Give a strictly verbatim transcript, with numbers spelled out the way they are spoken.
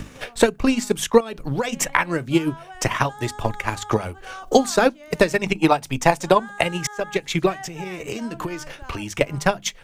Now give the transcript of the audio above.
So please subscribe, rate and review to help this podcast grow. Also, if there's anything you'd like to be tested on, any subjects you'd like to hear in the quiz, please get in touch.